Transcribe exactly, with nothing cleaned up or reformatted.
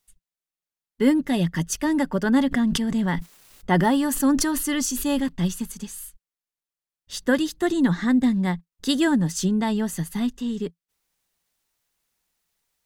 文化や価値観が異なる環境では、互いを尊重する姿勢が大切です。一人一人の判断が企業の信頼を支えている。